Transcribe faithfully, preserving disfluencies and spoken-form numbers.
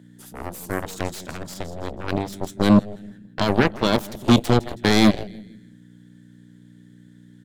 First, I started selling late nineties was when uh, Rick left. He took a